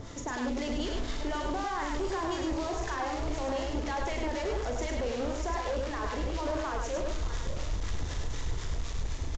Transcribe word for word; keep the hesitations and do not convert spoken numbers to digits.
सांगितले की लॉकडाऊन आणखी काही दिवस कायम ठेवणे हिताचे ठरेल असे बेंगळुरूचा एक नागरिक म्हणून माझे